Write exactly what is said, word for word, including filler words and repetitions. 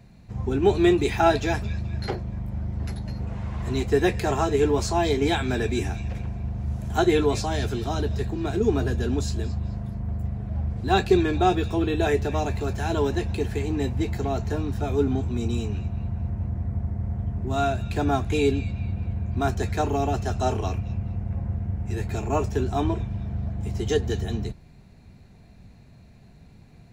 والمؤمن بحاجة أن يتذكر هذه الوصايا ليعمل بها. هذه الوصايا في الغالب تكون معلومة لدى المسلم، لكن من باب قول الله تبارك وتعالى وذكر فإن الذكرى تنفع المؤمنين، وكما قيل ما تكرر تقرر، إذا كررت الأمر يتجدد عندك.